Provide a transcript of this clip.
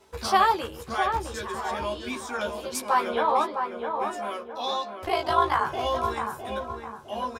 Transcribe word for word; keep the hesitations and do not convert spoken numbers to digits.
Charlie, Charlie, Charlie, Español, Pedona, Pedona.